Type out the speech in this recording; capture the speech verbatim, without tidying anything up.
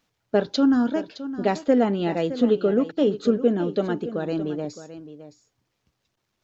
Pertsona horrek gaztelaniara itzuliko luke itzulpen automatikoaren bidez.